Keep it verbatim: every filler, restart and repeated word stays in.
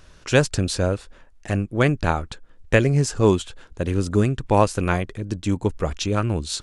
dressed himself, and went out, telling his host that he was going to pass the night at the Duke of Bracciano's.